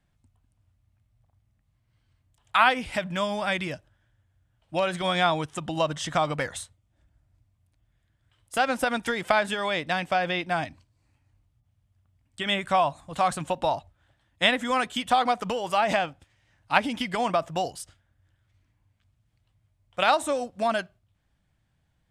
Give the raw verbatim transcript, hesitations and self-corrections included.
I have no idea what is going on with the beloved Chicago Bears. seven seven three, five oh eight, nine five eight nine. Give me a call. We'll talk some football. And if you want to keep talking about the Bulls, I have, I can keep going about the Bulls. But I also want to